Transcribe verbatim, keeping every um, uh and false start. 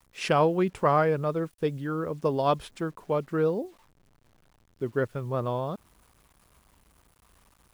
"Shall we try another figure of the lobster quadrille?" the Gryphon went on.